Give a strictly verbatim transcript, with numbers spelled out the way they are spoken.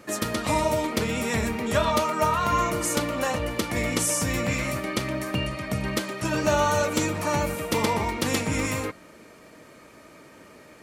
Hold me in your arms and let me see the love you have for me.